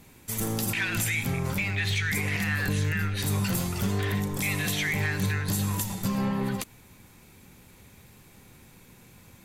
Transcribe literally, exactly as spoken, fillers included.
Cause the industry has no soul. Industry has no soul.